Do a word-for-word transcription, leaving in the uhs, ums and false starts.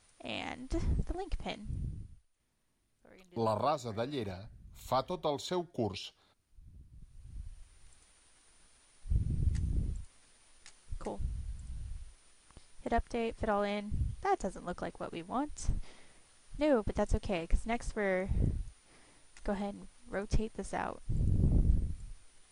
and the link pin. La Rasa de Llera fa tot el seu curs. Cool. Hit update, fit all in. That doesn't look like what we want. No, but that's okay, because next we're go ahead and rotate this out.